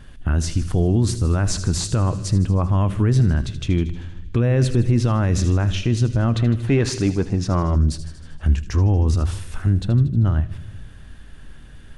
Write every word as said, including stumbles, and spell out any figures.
As he falls, the Lascar starts into a half-risen attitude, glares with his eyes, lashes about him fiercely with his arms, and draws a phantom knife.